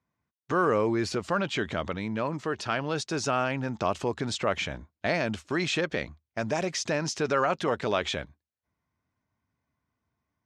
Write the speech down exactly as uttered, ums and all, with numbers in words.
Burrow is a furniture company known for timeless design and thoughtful construction, and free shipping, and that extends to their outdoor collection.